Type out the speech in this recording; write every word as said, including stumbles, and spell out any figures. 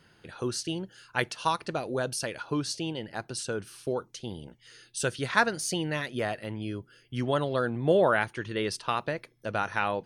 hosting. I talked about website hosting in episode fourteen. So if you haven't seen that yet and you you want to learn more after today's topic about how